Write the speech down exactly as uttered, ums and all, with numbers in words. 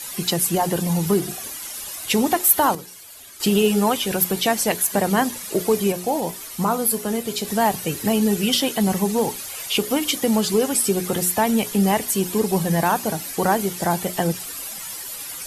під час ядерного вибуху. Чому так сталося? Тієї ночі розпочався експеримент, у ході якого мали зупинити четвертий, найновіший енергоблок, щоб вивчити можливості використання інерції турбогенератора у разі втрати електричності.